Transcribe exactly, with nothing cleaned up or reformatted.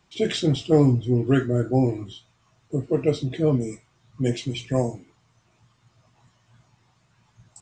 Sticks and stones will break my bones, but what doesn't kill me makes me strong.